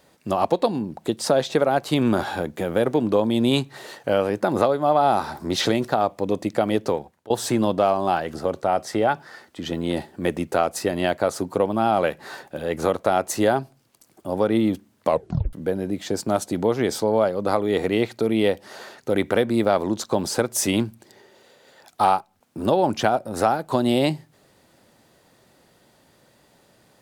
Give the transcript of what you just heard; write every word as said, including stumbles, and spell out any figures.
No a potom, keď sa ešte vrátim k verbum domini, je tam zaujímavá myšlienka, podotýkam, je to posynodálna exhortácia, čiže nie meditácia nejaká súkromná, ale exhortácia. Hovorí Benedikt šestnásty. Božie slovo aj odhaluje hriech, ktorý, je, ktorý prebýva v ľudskom srdci. A v Novom ča- zákone